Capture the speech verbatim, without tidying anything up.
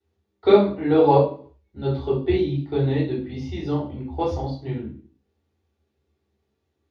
Comme l'Europe, notre pays connaît depuis six ans une croissance nulle.